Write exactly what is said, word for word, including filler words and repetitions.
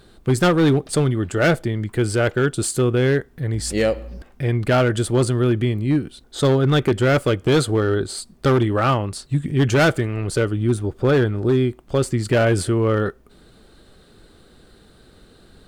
But he's not really someone you were drafting because Zach Ertz is still there, and he's yep. and Goddard just wasn't really being used. So in like a draft like this where it's thirty rounds, you, you're drafting almost every usable player in the league, plus these guys who are